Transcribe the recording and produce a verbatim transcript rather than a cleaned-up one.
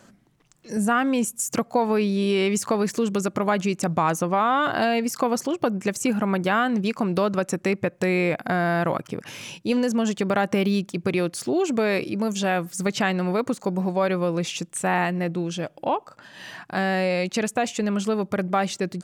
Замість строкової військової служби запроваджується базова військова служба для всіх громадян віком до двадцяти п'яти років. І вони зможуть обирати рік і період служби, і ми вже в звичайному випуску обговорювали, що це не дуже ок, через те, що неможливо передбачити тоді